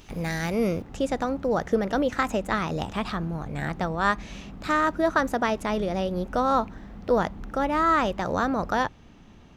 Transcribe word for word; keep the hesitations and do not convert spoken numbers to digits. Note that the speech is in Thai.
นั้นที่จะต้องตรวจคือมันก็มีค่าใช้จ่ายแหละถ้าทำหมอนะแต่ว่าถ้าเพื่อความสบายใจหรืออะไรอย่างนี้ก็ตรวจก็ได้แต่ว่าหมอก็